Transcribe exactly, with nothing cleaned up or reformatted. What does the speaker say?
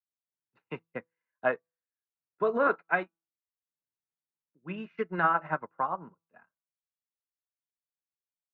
I, but look, I we should not have a problem with that.